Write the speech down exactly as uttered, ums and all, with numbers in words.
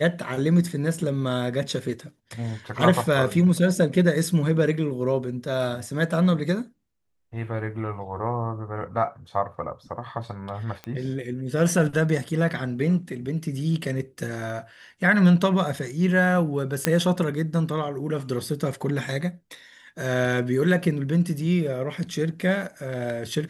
جت علمت في الناس لما جت شافتها. مم، شكلها عارف تحفة آه، في أوي. مسلسل كده اسمه هبة رجل الغراب، انت سمعت عنه قبل كده؟ يبقى رجل الغراب يبقى... لا مش عارفة، لا بصراحة عشان ما ما ال- فتيش. المسلسل ده بيحكي لك عن بنت، البنت دي كانت آه، يعني من طبقة فقيرة، وبس هي شاطرة جدا، طالعة الأولى في دراستها في كل حاجة. آه، بيقول لك إن البنت دي آه، راحت شركة، آه، شركة